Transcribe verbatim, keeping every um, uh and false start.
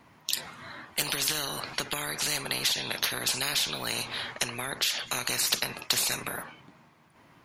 In Brazil, the bar examination occurs nationally in March, August, and December.